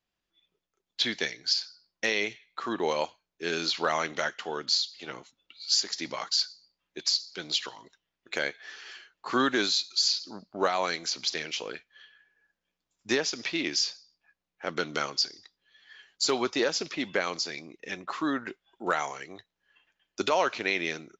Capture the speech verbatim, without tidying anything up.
two things. A, crude oil is rallying back towards, you know, sixty bucks. It's been strong. Okay. Crude is rallying substantially. The S and Ps have been bouncing. So with the S and P bouncing and crude rallying, the dollar Canadian